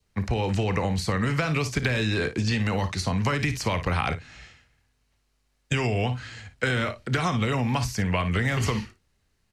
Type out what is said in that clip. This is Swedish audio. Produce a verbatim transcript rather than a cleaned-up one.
på vård och omsorg. Nu vänder oss till dig, Jimmy Åkesson. Vad är ditt svar på det här? Jo, eh, det handlar ju om massinvandringen som